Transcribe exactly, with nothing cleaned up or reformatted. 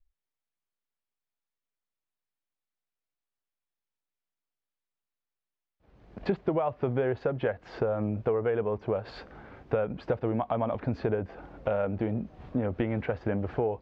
Just the wealth of various subjects um, that were available to us, the stuff that we might, I might not have considered um, doing, you know, being interested in before.